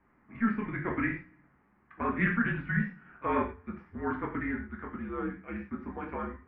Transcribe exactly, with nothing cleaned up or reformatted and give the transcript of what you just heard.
Here's some of the companies. Uh, Adafruit Industries, uh, that's Moore's company and the company that I, I spent some of my time